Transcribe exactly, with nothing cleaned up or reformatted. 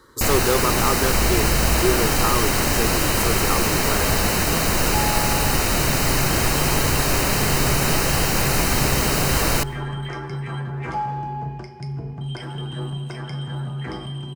So dope. I mean, I'll definitely be in college and taking sociology class.